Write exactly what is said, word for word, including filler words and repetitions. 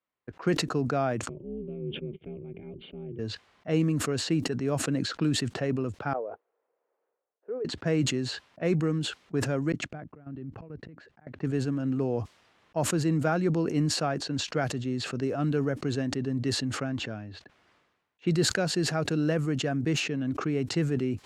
a critical guide for all those who have felt like outsiders, aiming for a seat at the often exclusive table of power. Through its pages, Abrams, with her rich background in politics, activism, and law, offers invaluable insights and strategies for the underrepresented and disenfranchised. She discusses how to leverage ambition and creativity